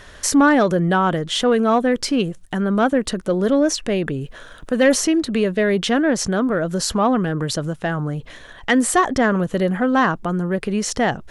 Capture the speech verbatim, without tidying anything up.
smiled and nodded, showing all their teeth, and the mother took the littlest baby, for there seemed to be a very generous number of the smaller members of the family, and sat down with it in her lap on the rickety step.